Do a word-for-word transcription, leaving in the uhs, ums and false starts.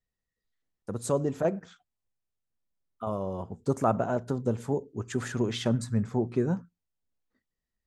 انت بتصلي الفجر؟ اه، وبتطلع بقى تفضل فوق وتشوف شروق الشمس من فوق كده.